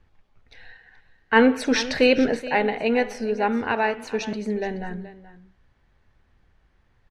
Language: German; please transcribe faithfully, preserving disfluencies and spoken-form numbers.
Anzustreben ist eine enge Zusammenarbeit zwischen diesen Ländern.